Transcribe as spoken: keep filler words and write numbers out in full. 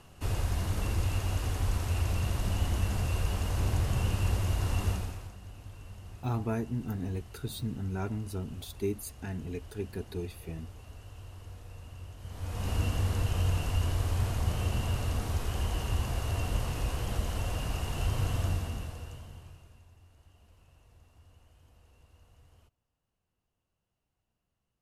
Arbeiten an elektrischen Anlagen sollten stets ein Elektriker durchführen.